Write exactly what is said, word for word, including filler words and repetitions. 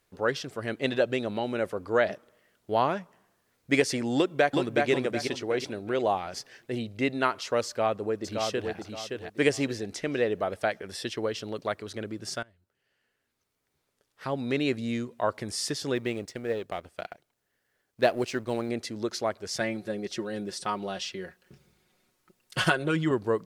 celebration for him ended up being a moment of regret. Why? Because he looked back on the beginning of the situation and realized that he did not trust God the way that he should have. That he should have. Because he was intimidated by the fact that the situation looked like it was going to be the same. How many of you are consistently being intimidated by the fact that what you're going into looks like the same thing that you were in this time last year? I know you were broke